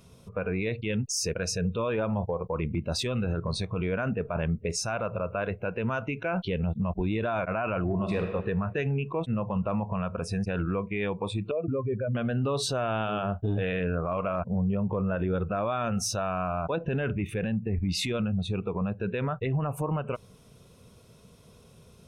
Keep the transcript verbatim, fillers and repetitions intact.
Perdigués, quien se presentó, digamos, por, por invitación desde el Consejo Deliberante para empezar a tratar esta temática, quien nos, nos pudiera aclarar algunos ciertos temas técnicos. No contamos con la presencia del bloque opositor. Bloque Cambia Mendoza, eh, ahora Unión con la Libertad Avanza. Puedes tener diferentes visiones, ¿no es cierto?, con este tema. Es una forma de trabajar